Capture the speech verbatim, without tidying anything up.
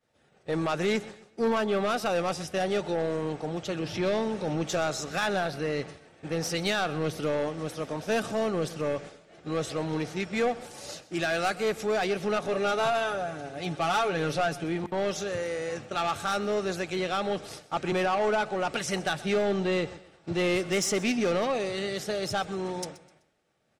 en Madrid. Un año más, además este año con, con mucha ilusión, con muchas ganas de, de enseñar nuestro, nuestro concejo, nuestro, nuestro municipio, y la verdad que fue ayer fue una jornada imparable. O sea, estuvimos eh, trabajando desde que llegamos a primera hora con la presentación de, de, de ese vídeo, ¿no? Esa, esa